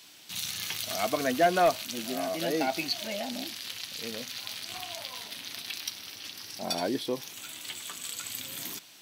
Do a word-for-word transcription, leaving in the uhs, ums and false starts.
Habang nandyan, no? Medyo natin okay. Ang topping spray, ano? Ayun, oh. Ayos, oh.